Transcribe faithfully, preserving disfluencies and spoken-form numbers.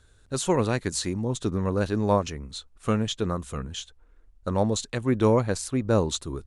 As far as I could see, most of them are let in lodgings, furnished and unfurnished, and almost every door has three bells to it.